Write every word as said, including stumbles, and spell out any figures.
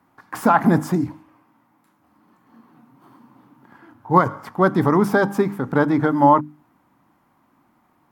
Gesegnete sein. Gut, gute Voraussetzung für die Predigt heute Morgen.